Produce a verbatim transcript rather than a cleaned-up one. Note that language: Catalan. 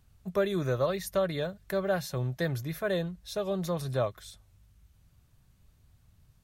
Un període de la història que abraça un temps diferent segons els llocs.